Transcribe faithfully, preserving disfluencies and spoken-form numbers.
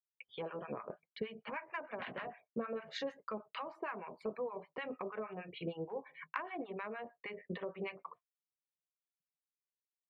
hialuronowe. Czyli tak naprawdę mamy wszystko to samo, co było w tym ogromnym peelingu, ale nie mamy tych drobinek.